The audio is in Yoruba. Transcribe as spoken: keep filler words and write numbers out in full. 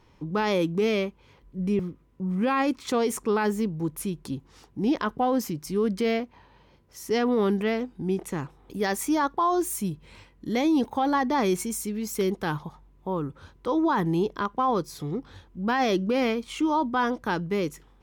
gba ẹ̀gbẹ́ The Right Choice Classic Boutique ní apá òsì tí ó jẹ́ seven hundred mítà. Yà sí apá òsì lẹ́yìn Kọ́ládàísí Civic Center Hall tó wà ní apá ọ̀tún. Gba ẹ̀gbẹ́ Sure Bank Bet